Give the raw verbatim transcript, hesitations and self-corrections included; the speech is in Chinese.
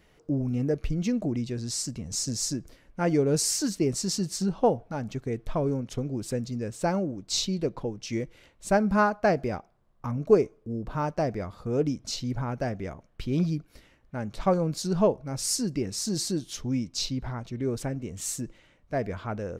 五年的平均股利就是 四点四四， 那有了 四点四四 之后，那你就可以套用存股生金的三五七的口诀， 百分之三 代表昂贵， 百分之五 代表合理， 百分之七 代表便宜。那你套用之后，那 四点四四 除以 百分之七 就 六十三点四， 代表它的